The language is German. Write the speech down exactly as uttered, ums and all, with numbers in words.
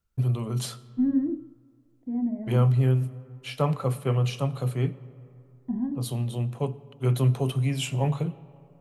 wenn du willst. Mhm. Gerne, ja. Wir haben hier ein Stammcaf wir haben ein Stammcafé. Aha. Das ist so ein so 'n Port gehört so 'nem portugiesischen Onkel.